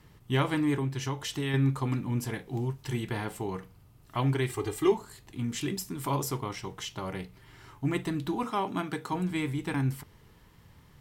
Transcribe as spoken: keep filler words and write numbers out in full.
Ja, wenn wir unter Schock stehen, kommen unsere Urtriebe hervor. Angriff oder Flucht, im schlimmsten Fall sogar Schockstarre. Und mit dem Durchatmen bekommen wir wieder ein